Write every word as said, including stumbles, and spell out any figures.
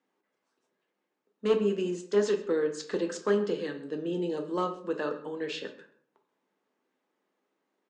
Maybe these desert birds could explain to him the meaning of love without ownership.